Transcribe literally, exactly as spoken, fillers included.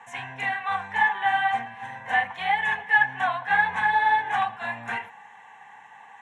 Syngjum okkar lög, þar gerum gagn og gaman og göngur.